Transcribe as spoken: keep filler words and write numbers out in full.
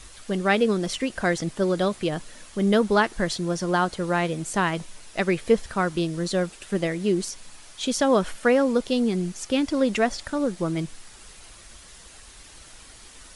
When riding on the streetcars in Philadelphia, when no black person was allowed to ride inside, every fifth car being reserved for their use, she saw a frail-looking and scantily dressed colored woman.